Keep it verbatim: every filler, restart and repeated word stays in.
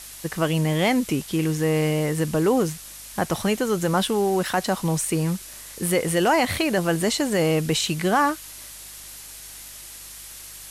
זה כבר אינרנטי, כאילו זה, זה בלוז. התוכנית הזאת זה משהו אחד שאנחנו עושים. זה, זה לא היחיד, אבל זה שזה בשגרה,